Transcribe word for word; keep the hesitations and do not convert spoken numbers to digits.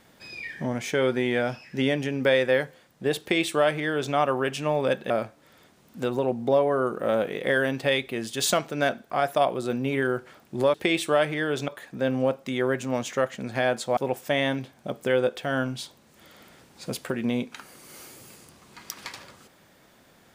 I want to show the uh, the engine bay there. This piece right here is not original. That uh, the little blower uh, air intake is just something that I thought was a neater look. Piece right here is not than what the original instructions had. So I have a little fan up there that turns. So that's pretty neat.